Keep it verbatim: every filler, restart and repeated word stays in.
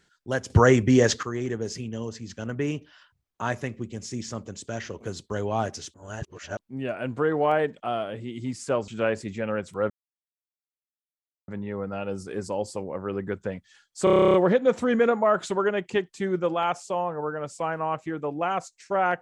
lets Bray be as creative as he knows he's going to be, I think we can see something special because Bray Wyatt's a small ass. Yeah, and Bray Wyatt, uh, he he sells merchandise, he generates revenue, and that is is also a really good thing. So we're hitting the three minute mark, so we're going to kick to the last song, and we're going to sign off here. The last track